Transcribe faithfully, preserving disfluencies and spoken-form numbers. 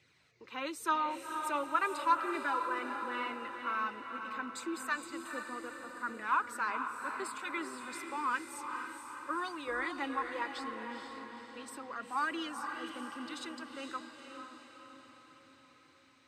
Okay, so so what I'm talking about when when um, we become too sensitive to a buildup of carbon dioxide, what this triggers is response earlier than what we actually need. Okay, so our body is, has been conditioned to think of